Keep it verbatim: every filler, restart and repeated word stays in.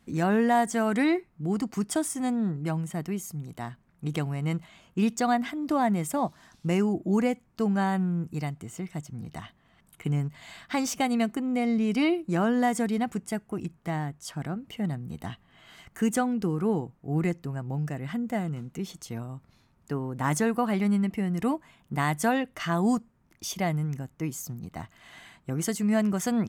열나절을 모두 붙여 쓰는 명사도 있습니다. 이 경우에는 일정한 한도 안에서 매우 오랫동안이란 뜻을 가집니다. 그는 한 시간이면 끝낼 일을 열나절이나 붙잡고 있다처럼 표현합니다. 그 정도로 오랫동안 뭔가를 한다는 뜻이죠. 또 나절과 관련 있는 표현으로 나절가웃이라는 것도 있습니다. 여기서 중요한 것은